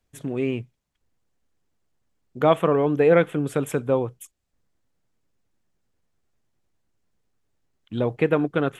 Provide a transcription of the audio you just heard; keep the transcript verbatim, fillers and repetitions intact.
اسمه ايه؟ جعفر العمدة. ايه رأيك في المسلسل دوت؟ لو كده ممكن